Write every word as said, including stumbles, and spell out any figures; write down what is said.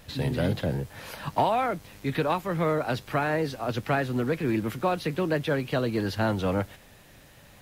Saint Valentine's. Or you could offer her as prize as a prize on the Rickety Wheel, but for God's sake, don't let Jerry Kelly get his hands on her.